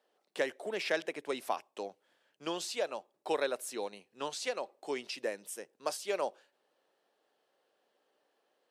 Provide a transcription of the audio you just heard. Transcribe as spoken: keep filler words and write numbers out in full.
che alcune scelte che tu hai fatto non siano correlazioni, non siano coincidenze, ma siano